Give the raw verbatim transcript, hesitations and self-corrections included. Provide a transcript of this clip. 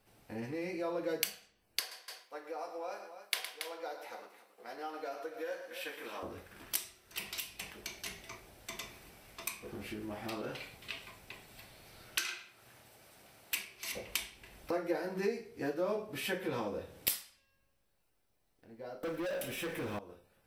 هني يلا قاعد طقة أقوى، يلا قاعد تحرك، يعني أنا قاعد أطقه بالشكل هذا. نمشي المحارة. طقة عندي يا دوب بالشكل هذا. يعني قاعد أطقه بالشكل هذا.